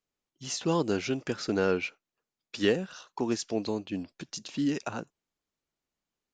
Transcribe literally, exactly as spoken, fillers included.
Histoire d'un jeune personnage, Pierre, correspondant d'une petite fille à